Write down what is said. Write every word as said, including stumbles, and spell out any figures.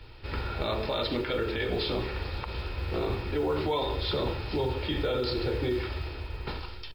uh, plasma cutter table. So uh, it worked well. So we'll keep that as a technique.